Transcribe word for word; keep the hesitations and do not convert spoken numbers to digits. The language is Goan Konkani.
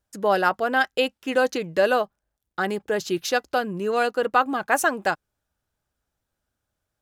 बॉलापोंदा एक किडो चिड्डलो आनी प्रशिक्षक तो निवळ करपाक म्हाका सांगता.